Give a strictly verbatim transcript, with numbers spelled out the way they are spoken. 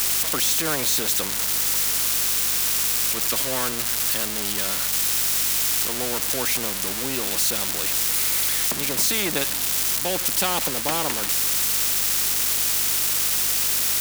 upper steering system with the horn and the, uh, the lower portion of the wheel assembly. You can see that both the top and the bottom are